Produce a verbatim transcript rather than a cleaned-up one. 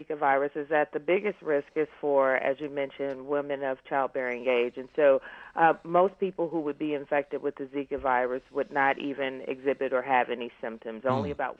Zika virus is that the biggest risk is for, as you mentioned, women of childbearing age. And so uh, most people who would be infected with the Zika virus would not even exhibit or have any symptoms. Mm. Only about